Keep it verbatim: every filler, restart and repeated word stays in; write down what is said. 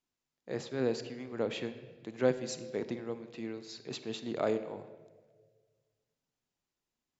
As well as skewing production, the drive is impacting raw materials, especially iron ore.